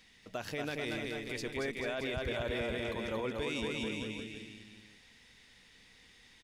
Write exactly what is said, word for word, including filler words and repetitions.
Cartagena que, que se puede quedar y esperar el contragolpe y, y